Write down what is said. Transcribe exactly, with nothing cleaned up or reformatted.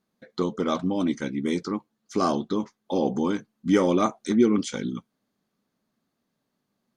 per armonica di vetro, flauto, oboe, viola e violoncello.